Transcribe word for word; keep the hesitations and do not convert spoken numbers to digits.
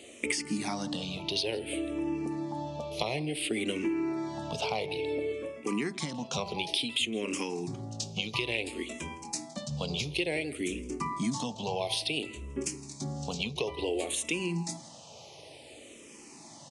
McSkee holiday you deserve. Find your freedom with Hy-Vee. When your cable company keeps you on hold, you get angry. When you get angry, you go blow off steam. When you go blow off steam,